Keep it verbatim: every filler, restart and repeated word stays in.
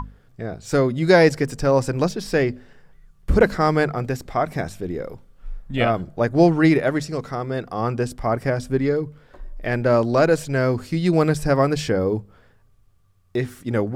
Yeah. So you guys get to tell us, and let's just say, put a comment on this podcast video. Yeah. Um, like we'll read every single comment on this podcast video, and uh, let us know who you want us to have on the show. If you know